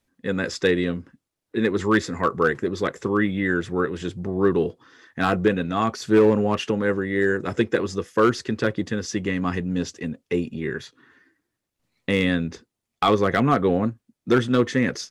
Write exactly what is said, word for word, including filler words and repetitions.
in that stadium. And it was recent heartbreak. It was like three years where it was just brutal. And I'd been to Knoxville and watched them every year. I think that was the first Kentucky-Tennessee game I had missed in eight years. And I was like, I'm not going. There's no chance.